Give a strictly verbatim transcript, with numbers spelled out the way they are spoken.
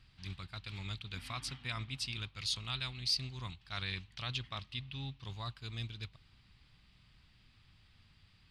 din păcate, în momentul de față, pe ambițiile personale a unui singur om, care trage partidul, provoacă membrii de partid.